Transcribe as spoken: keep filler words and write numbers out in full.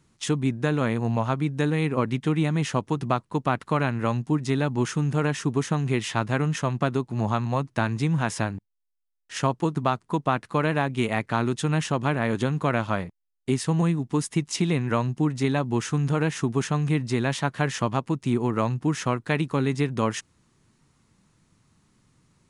উচ্চ বিদ্যালয় ও মহাবিদ্যালয়ের অডিটোরিয়ামে শপথ বাক্য পাঠ করান রংপুর জেলা বসুন্ধরা শুভসংঘের সাধারণ সম্পাদক মোহাম্মদ তানজিম হাসান। শপথ বাক্য পাঠ করার আগে এক আলোচনা সভার আয়োজন করা হয়। এ সময় উপস্থিত ছিলেন রংপুর জেলা বসুন্ধরা শুভসংঘের জেলা শাখার সভাপতি ও রংপুর সরকারি কলেজের দর্শক